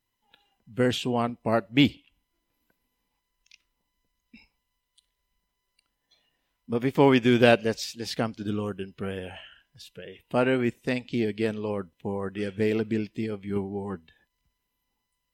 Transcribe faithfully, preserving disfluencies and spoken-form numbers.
verse one, part B. But before we do that, let's let's come to the Lord in prayer. Let's pray. Father, we thank you again, Lord, for the availability of your word.